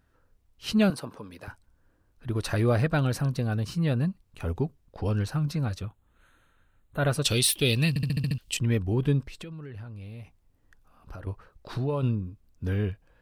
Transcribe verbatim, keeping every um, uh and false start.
희년 선포입니다. 그리고 자유와 해방을 상징하는 희년은 결국 구원을 상징하죠. 따라서 저희 수도에는 주님의 모든 피조물을 향해 바로 구원을